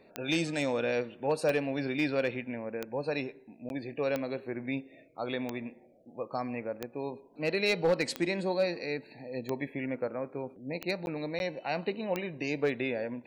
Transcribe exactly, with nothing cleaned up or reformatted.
Release नहीं हो रहा है, बहुत सारे मूवीज़ रिलीज़ हो रहे हैं, हिट नहीं हो रहे, बहुत सारी मूवीज़ हिट हो रहे हैं मगर फिर भी अगले मूवी काम नहीं करते। तो मेरे लिए बहुत एक्सपीरियंस होगा जो भी फील्ड में कर रहा हूँ। तो मैं क्या बोलूँगा, मैं I am taking only day by day, I am